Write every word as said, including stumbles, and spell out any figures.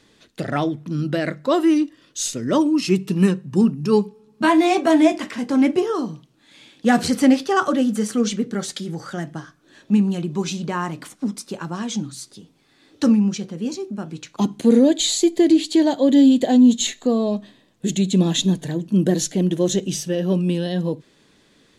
Trautenbergovi sloužit nebudu. Ba ne, ba ne, takhle to nebylo. Já přece nechtěla odejít ze služby pro skývu chleba. My měli boží dárek v úctě a vážnosti. To mi můžete věřit, babičko. A proč si tedy chtěla odejít, Aničko? Vždyť máš na Trautenberském dvoře i svého milého